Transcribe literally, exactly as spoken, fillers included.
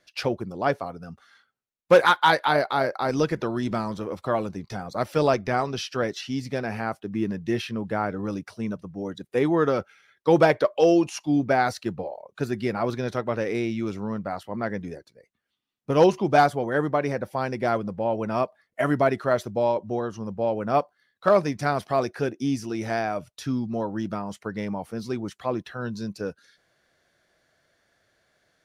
choking the life out of them. But I I I, I look at the rebounds of, of Karl-Anthony Towns. I feel like down the stretch, he's going to have to be an additional guy to really clean up the boards. If they were to go back to old school basketball, because, again, I was going to talk about that A A U as ruined basketball. I'm not going to do that today. But old school basketball where everybody had to find a guy when the ball went up, everybody crashed the ball boards when the ball went up, Karl-Anthony Towns probably could easily have two more rebounds per game offensively, which probably turns into